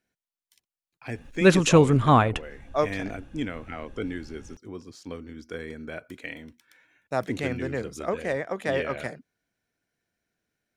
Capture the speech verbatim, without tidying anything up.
I think little children hide. Okay. And I, you know how the news is. It was a slow news day, and that became that became the news. The news. Okay, okay, yeah. okay.